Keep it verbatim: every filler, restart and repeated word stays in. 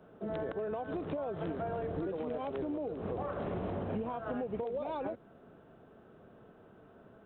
When an officer tells you that you have to move, you have to move. Because now, let's